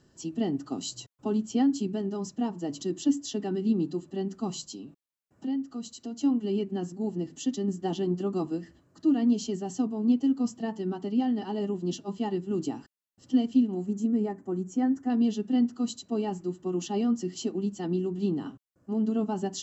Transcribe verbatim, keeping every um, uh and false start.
Prędkość. Policjanci będą sprawdzać, czy przestrzegamy limitów prędkości. Prędkość to ciągle jedna z głównych przyczyn zdarzeń drogowych, która niesie za sobą nie tylko straty materialne, ale również ofiary w ludziach. W tle filmu widzimy, jak policjantka mierzy prędkość pojazdów poruszających się ulicami Lublina. Mundurowa zatrzymała